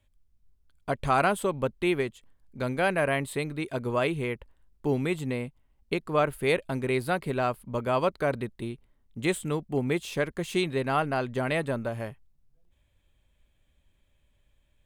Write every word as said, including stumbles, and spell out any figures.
ਅਠਾਰਾਂ ਸੌ ਬੱਤੀ ਵਿੱਚ ਗੰਗਾ ਨਾਰਾਇਣ ਸਿੰਘ ਦੀ ਅਗਵਾਈ ਹੇਠ ਭੂਮਿਜ ਨੇ ਇੱਕ ਵਾਰ ਫਿਰ ਅੰਗਰੇਜ਼ਾਂ ਖ਼ਿਲਾਫ਼ ਬਗਾਵਤ ਕਰ ਦਿੱਤੀ, ਜਿਸ ਨੂੰ ਭੂਮਿਜ ਸ਼ਰਕਸ਼ੀ ਦੇ ਨਾਂ ਨਾਲ ਜਾਣਿਆ ਜਾਂਦਾ ਹੈ।